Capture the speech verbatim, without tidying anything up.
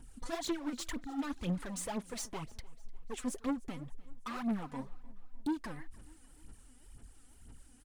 pleasure which took nothing from self-respect, which was open, honorable, eager.